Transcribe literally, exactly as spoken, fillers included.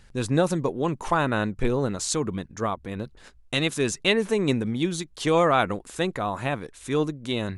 There's nothing but one quinine pill and a soda mint drop in it, and if there's anything in the music cure, I don't think I'll have it filled again.